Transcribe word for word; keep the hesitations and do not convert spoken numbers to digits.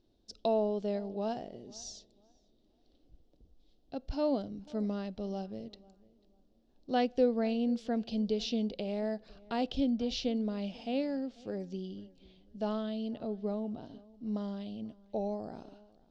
all there was. A poem for my beloved. Like the rain from conditioned air, I condition my hair for thee, thine aroma, mine aura.